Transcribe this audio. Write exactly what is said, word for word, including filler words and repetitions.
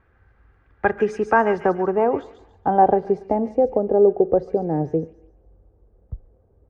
Participà des de Bordeus en la resistència contra l'ocupació nazi.